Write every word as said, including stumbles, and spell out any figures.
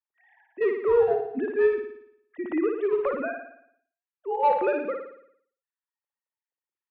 देखो नितिन, किसी बच्चे को पढ़ना है तो ऑफलाइन पढ़,